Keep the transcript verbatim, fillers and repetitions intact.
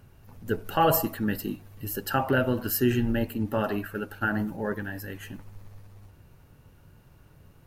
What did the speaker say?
The Policy Committee is the top-level decision-making body for the planning organisation.